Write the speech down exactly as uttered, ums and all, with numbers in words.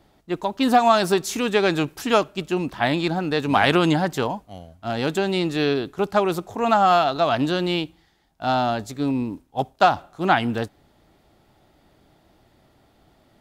이제 꺾인 상황에서 치료제가 이제 풀렸기 좀 다행이긴 한데 좀 아이러니하죠. 어. 아, 여전히 이제 그렇다고 해서 코로나가 완전히 아, 지금 없다. 그건 아닙니다.